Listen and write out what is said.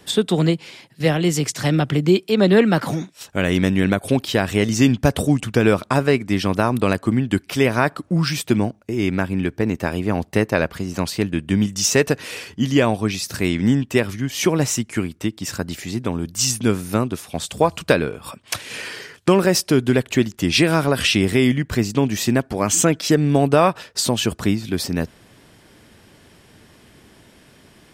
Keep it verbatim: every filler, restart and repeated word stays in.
se tourner vers les extrêmes, a plaidé Emmanuel Macron. Voilà, Emmanuel Macron qui a réalisé une patrouille tout à l'heure avec des gendarmes dans la commune de Clairac où justement et Marine Le Pen est arrivée en tête à la présidentielle de deux mille dix-sept. Il y a enregistré une interview sur la sécurité qui sera diffusée dans le dix-neuf vingt de France trois tout à l'heure. Dans le reste de l'actualité, Gérard Larcher, réélu président du Sénat pour un cinquième mandat. Sans surprise, le Sénat